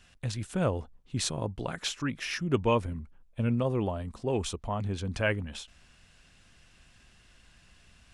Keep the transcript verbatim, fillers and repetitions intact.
As he fell, he saw a black streak shoot above him and another lying close upon his antagonist.